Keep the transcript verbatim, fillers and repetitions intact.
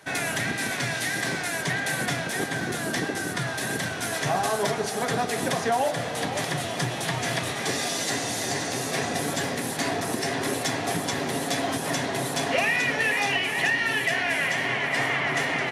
あ、残り少なくなってきてますよ。